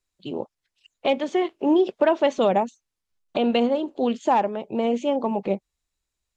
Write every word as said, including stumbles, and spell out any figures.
positivo. Entonces, mis profesoras, en vez de impulsarme, me decían como que,